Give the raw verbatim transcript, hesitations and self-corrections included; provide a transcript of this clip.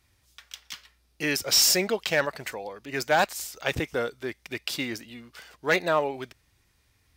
is a single camera controller, because that's, I think, the, the, the key is that you, right now with